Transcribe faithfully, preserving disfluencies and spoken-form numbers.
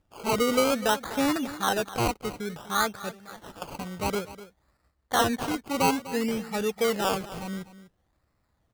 दक्षिण भारतका केही भागहरू शासन गरे। काञ्चीपुरम उनीहरूको राजधानी